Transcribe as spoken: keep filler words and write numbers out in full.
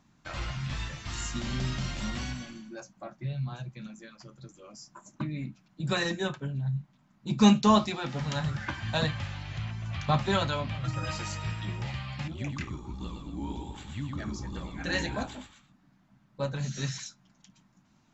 Sí, no, las partidas de madre que nos dio a nosotros dos. Y, y con el mismo personaje. Y con todo tipo de personajes. Dale. Vampiro contra vampiro. Esta vez es tres de cuatro. cuatro de tres.